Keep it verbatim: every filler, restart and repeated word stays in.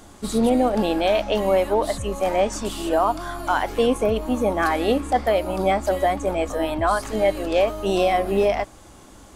ဒီနေ့တို့အနေနဲ့အိမ်ဝယ်ဖို့အစီအစဉ်လည်းရှိပြီးတော့အသေးစိတ်ပြီးကျင်တာတွေဆက်သွယ်မေးမြန်းစုံစမ်းခြင်းနဲ့ဆိုရင်တော့ချင်းရဲ့သူရဲ့ B A N V ရဲ့